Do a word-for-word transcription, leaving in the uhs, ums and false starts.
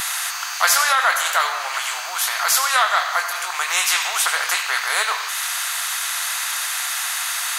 အစိုးရကဒီတာဝန်ကိုမယူဘူးဆိုရင်အစိုးရကအတူတူမနေချင်ဘူးဆိုတဲ့အဓိပ္ပာယ်ပဲလို့